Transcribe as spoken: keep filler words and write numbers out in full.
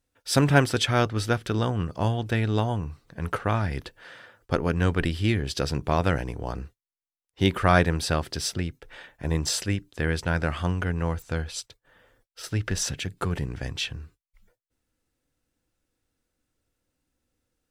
Sometimes the child was left alone all day long and cried, but what nobody hears doesn't bother anyone. He cried himself to sleep, and in sleep there is neither hunger nor thirst. Sleep is such a good invention.